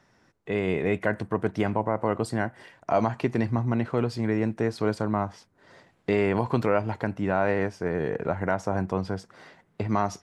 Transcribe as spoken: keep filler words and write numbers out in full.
eh, dedicar tu propio tiempo para poder cocinar. Además que tenés más manejo de los ingredientes, suele ser más... eh, vos controlas las cantidades, eh, las grasas, entonces es más